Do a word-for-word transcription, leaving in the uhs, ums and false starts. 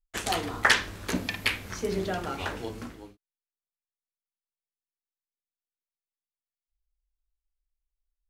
在吗？谢谢张老师。我我